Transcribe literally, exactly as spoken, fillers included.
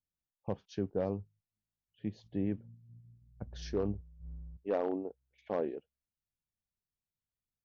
Portiwgal, Rhithdyb, Acsiwn, Iawn, Lloer.